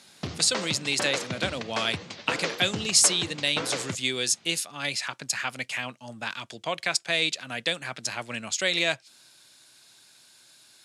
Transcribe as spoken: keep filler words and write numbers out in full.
For some reason these days, and I don't know why, I can only see the names of reviewers if I happen to have an account on that Apple Podcast page, and I don't happen to have one in Australia.